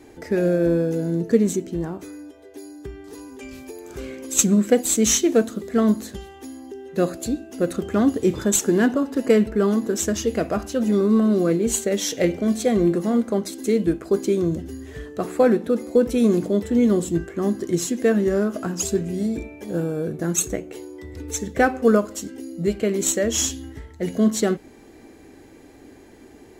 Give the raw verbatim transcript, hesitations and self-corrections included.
que, que les épinards. Si vous faites sécher votre plante d'ortie, votre plante et presque n'importe quelle plante, sachez qu'à partir du moment où elle est sèche, elle contient une grande quantité de protéines. Parfois, le taux de protéines contenu dans une plante est supérieur à celui euh, d'un steak. C'est le cas pour l'ortie. Dès qu'elle est sèche, elle contient